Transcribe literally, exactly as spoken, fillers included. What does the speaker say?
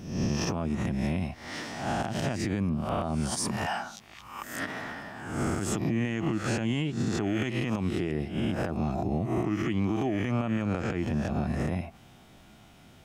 상황이기 때문에 아직은 없습니다. 그래서 국내 골프장이 오백 개 넘게 있다고 하고 골프 인구도 오백만 명 가까이 된다고 하는데